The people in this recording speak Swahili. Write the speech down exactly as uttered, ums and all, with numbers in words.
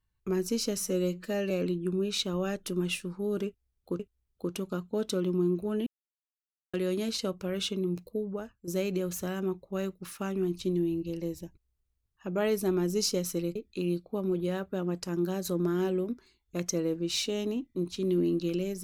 Mazishi ya serikali yalijumuisha watu mashuhuri kutoka kote ulimwenguni. Walionyesha operesheni mkubwa zaidi ya usalama kuwahi kufanywa nchini Uingereza. Habari za mazishi ya serikali ilikuwa mojawapo ya matangazo maalum ya televisheni nchini Uingereza.